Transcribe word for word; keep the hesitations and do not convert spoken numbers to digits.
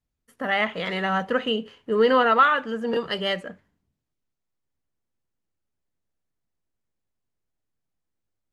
استريح يعني، لو هتروحي يومين ورا بعض لازم يوم اجازة.